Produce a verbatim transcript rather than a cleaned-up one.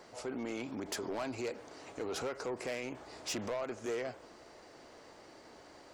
For me, we took one hit. It was her cocaine. She brought it there.